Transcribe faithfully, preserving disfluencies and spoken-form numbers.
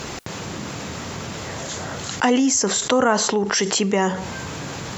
алиса в сто раз лучше тебя